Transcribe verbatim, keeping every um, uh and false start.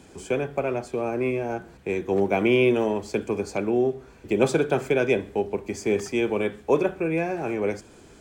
soluciones para la ciudadanía, eh, como caminos, centros de salud, que no se les transfiera a tiempo porque se decide poner otras prioridades, a mí me parece